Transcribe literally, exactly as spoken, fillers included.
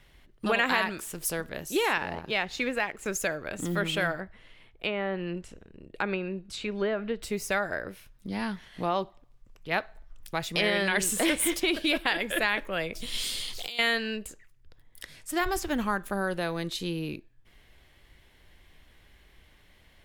Little when I had acts of service. Yeah, yeah, yeah. She was acts of service mm-hmm. for sure. And I mean, she lived to serve. Yeah. Well, yep. That's why she married and, a narcissist. Yeah, exactly. And so that must have been hard for her though when she